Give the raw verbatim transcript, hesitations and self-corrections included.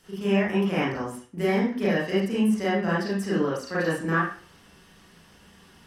care and candles. Then get a fifteen stem bunch of tulips for just not